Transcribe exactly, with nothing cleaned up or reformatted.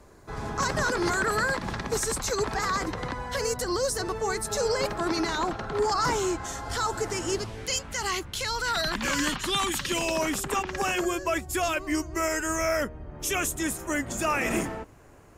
I'm not a murderer! This is too bad! I need to lose them before it's too late for me now! Why? How could they even think that I've killed her? Now you're close, Joy! Stop playing with my time, you murderer! Justice for anxiety!